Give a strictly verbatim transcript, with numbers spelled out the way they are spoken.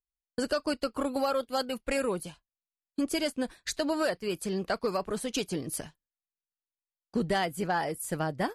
за какой-то круговорот воды в природе? Интересно, что бы вы ответили на такой вопрос учительнице? Куда девается вода,